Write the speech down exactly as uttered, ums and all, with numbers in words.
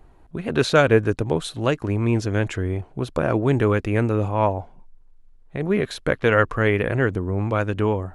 We had decided that the most likely means of entry was by a window at the end of the hall, and we expected our prey to enter the room by the door.